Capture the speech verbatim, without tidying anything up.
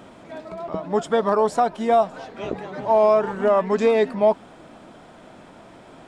मुझ पे भरोसा किया और मुझे एक मौका